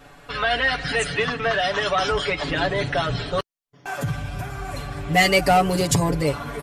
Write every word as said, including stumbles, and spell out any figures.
मैंने अपने दिल में रहने वालों के जाने का मैंने कहा मुझे छोड़ दे।